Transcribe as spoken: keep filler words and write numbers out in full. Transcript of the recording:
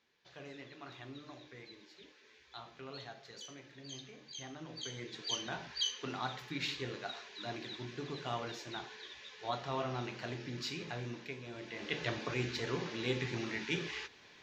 ఇక్కడ ఏంటంటే మనం హెన్నను ఉపయోగించి పిల్లలు హ్యాచ్ చేస్తాం. ఇక్కడ ఏంటంటే హెన్నను ఉపయోగించకుండా కొన్ని ఆర్టిఫిషియల్గా దానికి గుడ్డుకు కావలసిన వాతావరణాన్ని కల్పించి, అవి ముఖ్యంగా ఏమిటి అంటే టెంపరేచరు, లేట్ హ్యూమిడిటీ,